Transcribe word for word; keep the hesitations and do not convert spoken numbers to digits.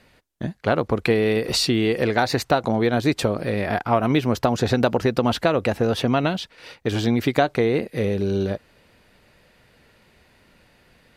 ¿Eh? Claro, porque si el gas está, como bien has dicho, eh, ahora mismo está un sesenta por ciento más caro que hace dos semanas, eso significa que el...